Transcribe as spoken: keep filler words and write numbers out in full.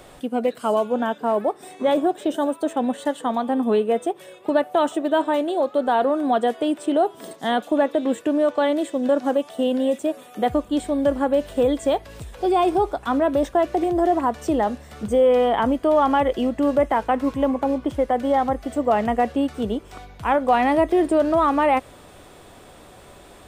কিভাবে খাওয়াবো না খাওয়াবো। যাই হোক সে সমস্ত সমস্যার সমাধান হয়ে গেছে, খুব একটা অসুবিধা হয়নি। ও তো দারুণ মজাতেই ছিল, খুব একটা দুষ্টুমিও করেনি, সুন্দরভাবে খেয়ে নিয়েছে। দেখো কি সুন্দরভাবে খেলছে। তো যাই হোক আমরা বেশ কয়েকটা দিন ধরে ভাবছিলাম যে আমি তো আমার ইউটিউবে টাকা ঢুকলে মোটামুটি সেটা দিয়ে আমার কিছু গয়নাগাটি কিনি, আর গয়নাগাটির জন্য আমার এক